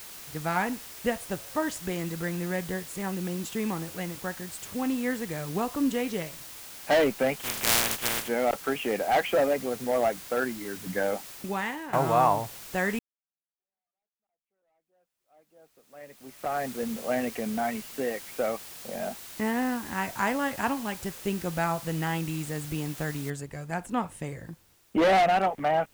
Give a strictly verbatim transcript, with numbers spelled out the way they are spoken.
Divide, that's the first band to bring the Red Dirt sound to mainstream on Atlantic Records twenty years ago. Welcome, J J. Hey, thank you, Guy and JoJo. I appreciate it. Actually, I think it was more like thirty years ago. Wow. Oh, wow. thirty. I guess Atlantic, we signed in Atlantic in ninety-six, so, yeah. Yeah, I, I, like, I don't like to think about the nineties as being thirty years ago. That's not fair. Yeah, and I don't math